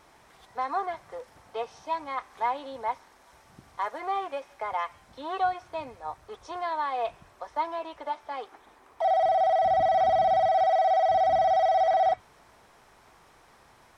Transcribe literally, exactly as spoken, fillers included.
まもなく列車が参ります。危ないですから黄色い線の内側へお下がりください。